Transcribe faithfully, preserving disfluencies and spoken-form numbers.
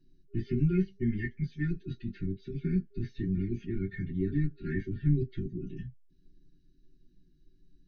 Besonders bemerkenswert ist die Tatsache, dass sie im Lauf ihrer Karriere dreifache Mutter wurde.